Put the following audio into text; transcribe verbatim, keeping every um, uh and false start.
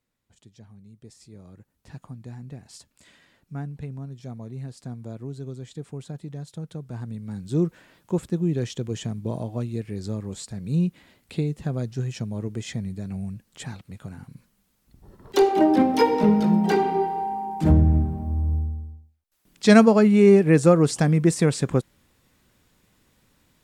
جهانی بسیار تکان دهنده است. من پیمان جمالی هستم و روز گذشته فرصتی دست داد تا به همین منظور گفتگویی داشته باشم با آقای رضا رستمی که توجه شما رو به شنیدن اون جلب می‌کنم. جناب آقای رضا رستمی، بسیار سپاس.